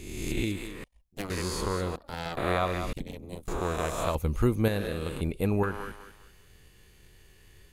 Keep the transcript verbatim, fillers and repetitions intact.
there was this sort of uh, reality for like self-improvement and looking inward.